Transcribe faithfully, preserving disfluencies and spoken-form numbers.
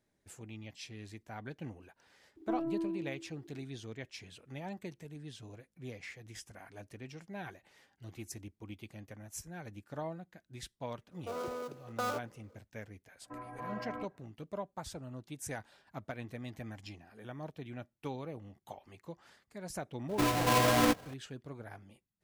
telefonini accesi, tablet, nulla. Però dietro di lei c'è un televisore acceso, neanche il televisore riesce a distrarla. Al telegiornale, notizie di politica internazionale, di cronaca, di sport, niente, la donna davanti imperterrita a scrivere. A un certo punto però passa una notizia apparentemente marginale, la morte di un attore, un comico, che era stato molto per i suoi programmi